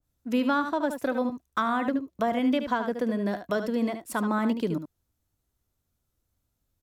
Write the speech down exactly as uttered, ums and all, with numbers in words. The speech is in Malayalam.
വിവാഹവസ്ത്രവും ആടും വരന്റെ ഭാഗത്തുനിന്ന് വധുവിന് സമ്മാനിക്കുന്നു.